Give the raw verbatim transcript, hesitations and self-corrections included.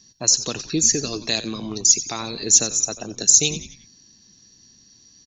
La superfície del terme municipal és de setanta-cinc